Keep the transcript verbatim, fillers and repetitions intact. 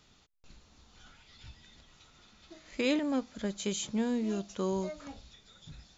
фильмы про чечню ютуб